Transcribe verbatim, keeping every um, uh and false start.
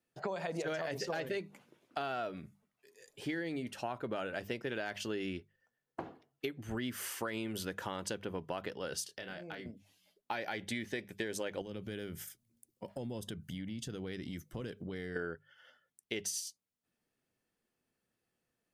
Go ahead. Yeah, so I, th- I think um, hearing you talk about it, I think that it actually it reframes the concept of a bucket list, and I, mm. I, I, I do think that there's like a little bit of almost a beauty to the way that you've put it, where it's